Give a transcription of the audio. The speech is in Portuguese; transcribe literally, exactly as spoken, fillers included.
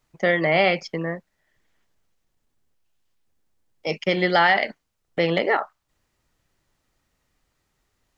internet, né? Aquele lá é bem legal.